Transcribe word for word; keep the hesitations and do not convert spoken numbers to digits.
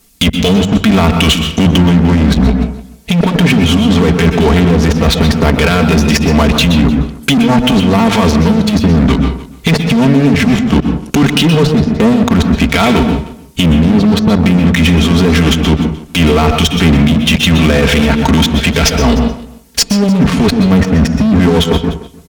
E Pôncio Pilatos, o do egoísmo. Enquanto Jesus vai percorrer as estações sagradas de seu martírio, Pilatos lava as mãos dizendo: este homem é justo, por que vocês querem crucificá-lo? E mesmo sabendo que Jesus é justo, Pilatos permite que o levem à crucificação. Se ele fosse mais sensível aos